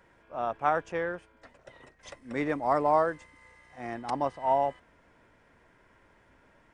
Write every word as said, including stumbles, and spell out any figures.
uh, power chairs, medium or large, and almost all